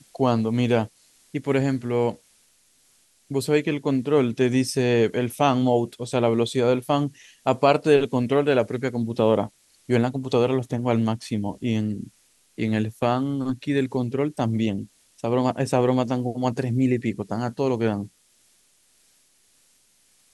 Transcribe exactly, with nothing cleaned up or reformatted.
Cuando, mira, y por ejemplo, vos sabéis que el control te dice el fan mode, o sea, la velocidad del fan, aparte del control de la propia computadora. Yo en la computadora los tengo al máximo y en, y en el fan aquí del control también. Esa broma, esa broma están como a tres mil y pico, están a todo lo que dan.